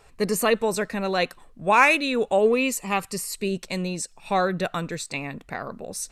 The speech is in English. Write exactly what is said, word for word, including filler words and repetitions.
The disciples are kind of like, why do you always have to speak in these hard to understand parables?